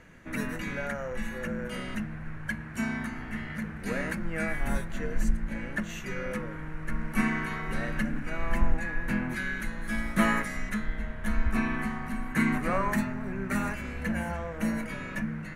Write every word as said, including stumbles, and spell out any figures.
Living lover, when your heart just ain't sure, let her know. Growing by the hour,